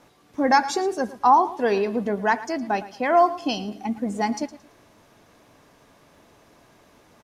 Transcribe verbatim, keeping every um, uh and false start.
Productions of all three were directed by Carole King and presented